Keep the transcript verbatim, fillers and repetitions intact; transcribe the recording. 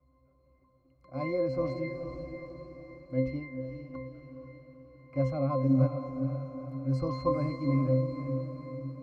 आइए रिसोर्स जी, बैठिए। कैसा रहा दिन भर? रिसोर्सफुल रहे कि नहीं रहे?